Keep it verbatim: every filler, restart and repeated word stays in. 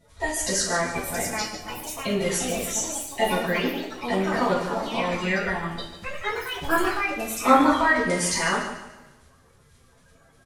Best describe the plant. In this case, evergreen and colorful all year round. On the hardness tab. On the hardness tab.